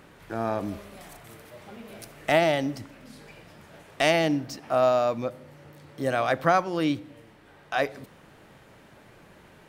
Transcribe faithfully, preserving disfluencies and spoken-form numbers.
Um, and, and um, you know, I probably, I,